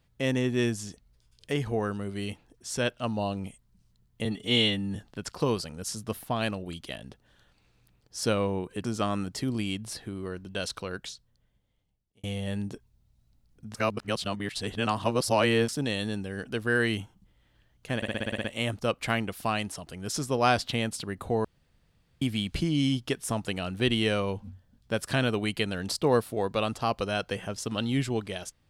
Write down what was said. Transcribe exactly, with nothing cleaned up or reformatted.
and it is a horror movie set among an inn that's closing. This is the final weekend. So it is on the two leads, who are the desk clerks, and and they're they're very kind of amped up trying to find something. This is the last chance to record E V P, get something on video. That's kind of the weekend they're in store for, but on top of that, they have some unusual guests.